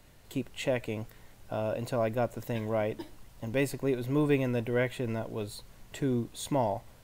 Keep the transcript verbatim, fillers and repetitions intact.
keep checking uh, until I got the thing right. And basically it was moving in the direction that was too small.